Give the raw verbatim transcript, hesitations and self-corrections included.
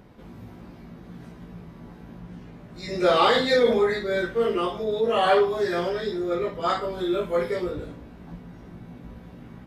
இந்த ஆங்கில மொழிபெயர்ப்பை நம்ம ஊர் ஆளுவோ எவனும் இதுவரை பார்க்கவும் இல்லை, படிக்கவும் இல்லை.